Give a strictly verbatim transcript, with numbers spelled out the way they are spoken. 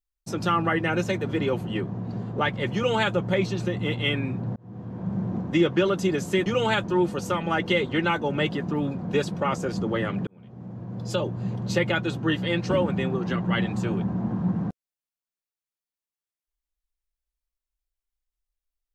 Sometime right now, this ain't the video for you. Like, if you don't have the patience to, in, in the ability to sit, you don't have through for something like that, you're not gonna make it through this process the way I'm doing it. So check out this brief intro and then we'll jump right into it.